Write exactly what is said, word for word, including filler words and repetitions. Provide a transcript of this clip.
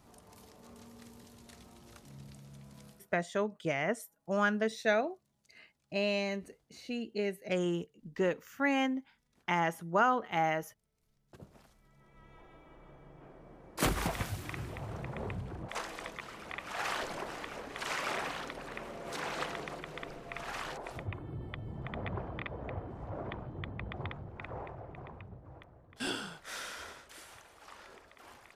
Special guest on the show, and she is a good friend as well as